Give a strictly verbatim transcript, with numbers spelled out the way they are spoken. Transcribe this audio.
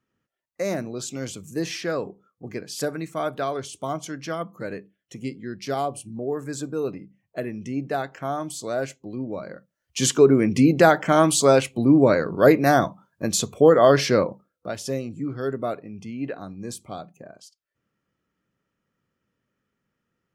And listeners of this show will get a seventy-five dollars sponsored job credit to get your jobs more visibility at Indeed.com slash Blue Wire. Just go to Indeed.com slash Blue Wire right now and support our show by saying you heard about Indeed on this podcast.